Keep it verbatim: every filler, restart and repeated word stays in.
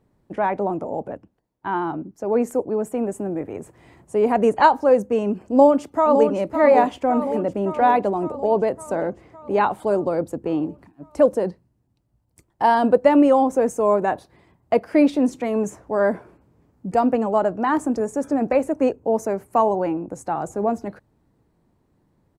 dragged along the orbit. Um, so we saw, we were seeing this in the movies. So you have these outflows being launched probably launch, near Periastron, launch, and they're being launch, dragged along the orbit, launch, so the outflow lobes are being kind of tilted. Um, but then we also saw that accretion streams were dumping a lot of mass into the system and basically also following the stars. So once an